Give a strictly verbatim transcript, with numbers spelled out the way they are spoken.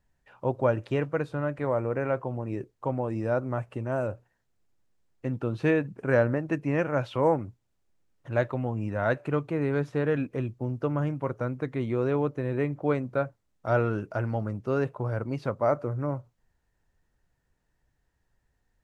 o cualquier persona que valore la comuni- comodidad más que nada. Entonces, realmente tienes razón. La comodidad creo que debe ser el, el punto más importante que yo debo tener en cuenta al, al momento de escoger mis zapatos, ¿no?